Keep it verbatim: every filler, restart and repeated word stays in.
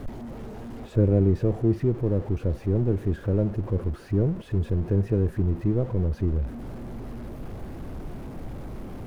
Se realizó juicio por acusación del fiscal anticorrupción sin sentencia definitiva conocida.